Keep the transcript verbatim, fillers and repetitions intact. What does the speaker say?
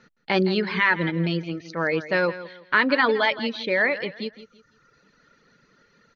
and you have an amazing story. So I'm going to let you share it if you